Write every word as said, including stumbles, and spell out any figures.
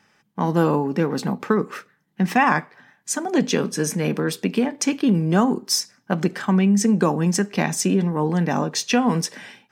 although there was no proof. In fact, some of the Joneses' neighbors began taking notes of the comings and goings of Cassie and Roland Alex Jones